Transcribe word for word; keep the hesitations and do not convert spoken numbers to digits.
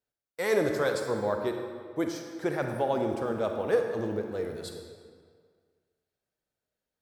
and in the transfer market, which could have the volume turned up on it a little bit later this week.